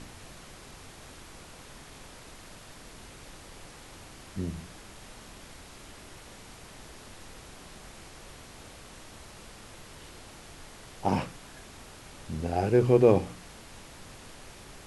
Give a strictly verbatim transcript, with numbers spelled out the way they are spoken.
Mm.あ、なるほど。